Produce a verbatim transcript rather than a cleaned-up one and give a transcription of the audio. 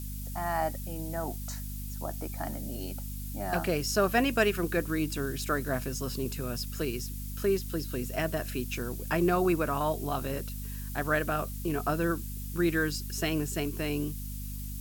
add a note is what they kind of need. Yeah. Okay, so if anybody from Goodreads or Storygraph is listening to us, please, please, please, please add that feature. I know we would all love it. I've read about, you know, other readers saying the same thing.